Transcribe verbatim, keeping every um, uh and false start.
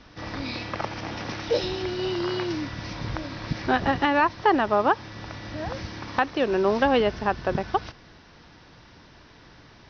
রাস্তা না বাবা, হাত দিও না, নোংরা হয়ে যাচ্ছে হাতটা, দেখো।